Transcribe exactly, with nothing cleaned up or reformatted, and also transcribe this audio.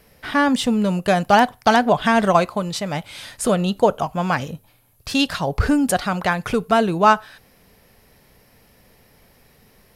ห้ามชุมนุมเกินตอนแรกตอนแรกบอกห้าร้อยคนใช่ไหมส่วนนี้กฎออกมาใหม่ที่เขาเพิ่งจะทำการคลุบบ้านหรือว่า